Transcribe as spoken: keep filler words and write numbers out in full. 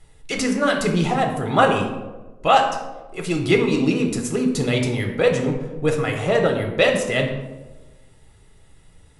It is not to be had for money, but if you'll give me leave to sleep tonight in your bedroom, with my head on your bedstead,